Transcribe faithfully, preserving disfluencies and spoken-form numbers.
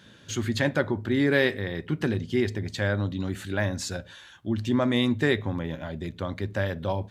Sufficiente a coprire eh, tutte le richieste che c'erano di noi freelance ultimamente, come hai detto anche te, dopo